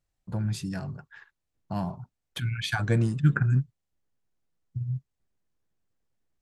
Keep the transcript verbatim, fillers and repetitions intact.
东西一样的啊，就是想跟你就可能。